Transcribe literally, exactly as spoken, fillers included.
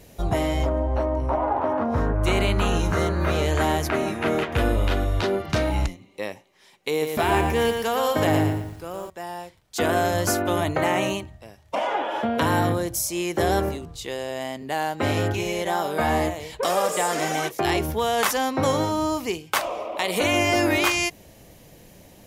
Didn't even realize we were broken. Yeah. If I could go back, go back just for a night, yeah, I would see the future and I'd make it alright. Oh darling, if life was a movie, I'd hear it.